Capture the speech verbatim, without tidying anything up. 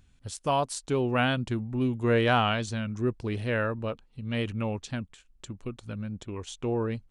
His thoughts still ran to blue-gray eyes and ripply hair, but he made no attempt to put them into a story.